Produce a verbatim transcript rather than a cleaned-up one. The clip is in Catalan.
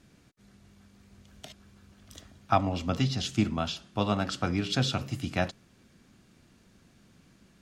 Amb les mateixes firmes poden expedir-se certificats